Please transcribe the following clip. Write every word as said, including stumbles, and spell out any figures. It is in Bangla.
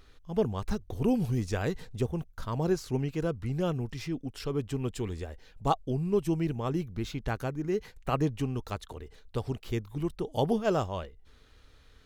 আমার মাথা গরম হয়ে যায় যখন খামারের শ্রমিকেরা বিনা নোটিশে উৎসবের জন্য চলে যায় বা অন্য জমির মালিক বেশি টাকা দিলে তাদের জন্য কাজ করে, তখন ক্ষেতগুলোর তো অবহেলা হয়।